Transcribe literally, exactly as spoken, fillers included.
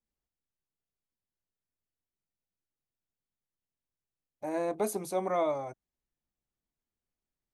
آه باسم سمرة.